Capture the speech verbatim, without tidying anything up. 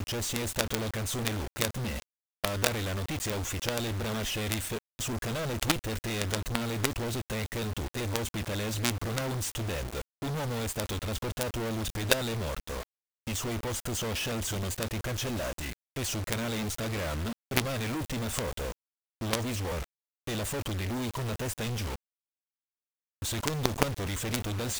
successi è stato la canzone Look at Me. A dare la notizia ufficiale Brahma Sheriff, sul canale Twitter The Adult Male That Was a Taken to the Hospital has been pronounced dead. Un uomo è stato trasportato all'ospedale morto. I suoi post social sono stati cancellati, e sul canale Instagram, rimane l'ultima foto. Love is War. E la foto di lui con la testa in giù. Secondo quanto riferito dal sito